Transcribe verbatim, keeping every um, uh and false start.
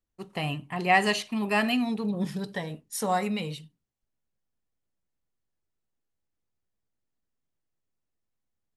Tem. Aliás, acho que em lugar nenhum do mundo tem. Só aí mesmo.